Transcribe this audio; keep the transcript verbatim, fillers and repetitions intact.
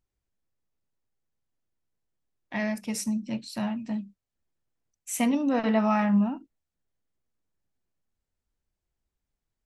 Evet, kesinlikle güzeldi. Senin böyle var mı?